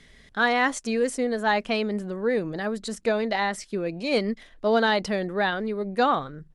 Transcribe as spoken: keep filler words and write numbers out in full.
I asked you as soon as I came into the room, and I was just going to ask you again, but when I turned round, you were gone.